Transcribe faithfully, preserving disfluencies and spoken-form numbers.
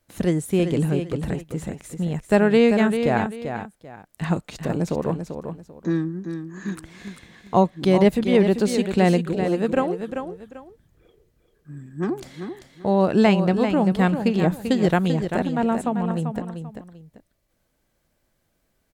fri segelhöjd på trettiosex meter. Och det är ju ganska, ganska högt eller så då. Mm. Mm. Och det är förbjudet att cykla eller gå över bron. Mm. Och längden på bron kan skilja fyra meter mellan sommaren och vintern.